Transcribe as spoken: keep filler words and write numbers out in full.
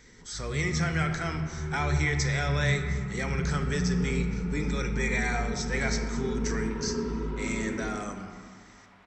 So anytime y'all come out here to L A and y'all want to come visit me, we can go to Big Al's. They got some cool drinks. And um,